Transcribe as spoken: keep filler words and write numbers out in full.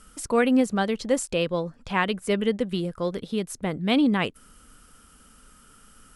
Escorting his mother to the stable, Tad exhibited the vehicle that he had spent many nights